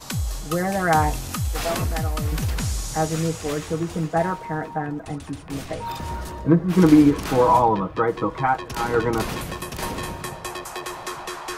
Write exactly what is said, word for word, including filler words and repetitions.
where they're at developmentally as we move forward so we can better parent them and teach them the faith. And this is going to be for all of us, right? So Kat and I are going to